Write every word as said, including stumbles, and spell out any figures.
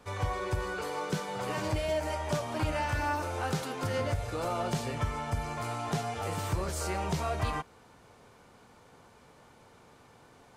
La neve coprirà a tutte le cose e forse un po' di